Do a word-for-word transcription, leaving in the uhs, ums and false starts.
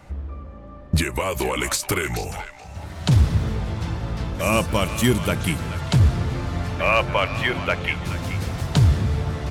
Llevado al extremo. A partir de aquí. A partir de aquí.